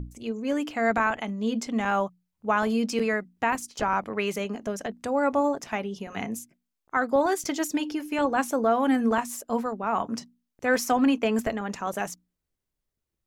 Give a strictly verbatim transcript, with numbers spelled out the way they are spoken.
that you really care about and need to know while you do your best job raising those adorable tiny humans. Our goal is to just make you feel less alone and less overwhelmed. There are so many things that no one tells us.